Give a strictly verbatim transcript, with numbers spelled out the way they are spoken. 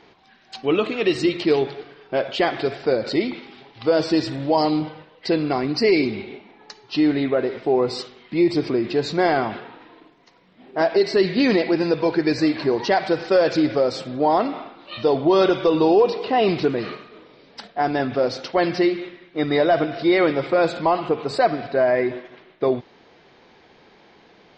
We're looking at Ezekiel uh, chapter thirty, verses one to nineteen. Julie read it for us beautifully just now. Uh, it's a unit within the book of Ezekiel. Chapter thirty, verse one, the word of the Lord came to me. And then verse twenty, in the eleventh year, in the first month of the seventh day, the